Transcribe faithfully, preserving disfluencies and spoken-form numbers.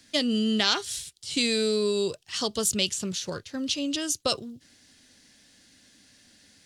enough to help us make some short-term changes, but